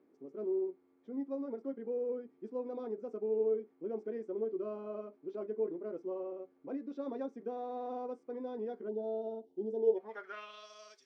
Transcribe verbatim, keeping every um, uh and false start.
В страну шумит волной морской прибой и словно манит за собой. Плывем скорей со мной туда, душа где корнем проросла. Болит душа моя всегда, воспоминания храня, и не заменит никогда.